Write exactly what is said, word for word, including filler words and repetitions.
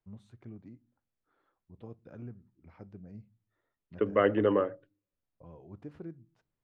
نص كيلو دقيق، وتقعد تقلب لحد ما ايه، ما تبقى تقريبا. عجينة معاك. اه، وتفرد